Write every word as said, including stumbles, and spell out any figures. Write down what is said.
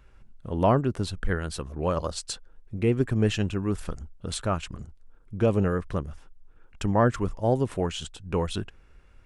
Alarmed at this appearance of the Royalists, gave a commission to Ruthven, a Scotchman, governor of Plymouth, to march with all the forces to Dorset,